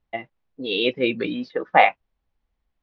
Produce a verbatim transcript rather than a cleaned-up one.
À, nhẹ thì bị xử phạt.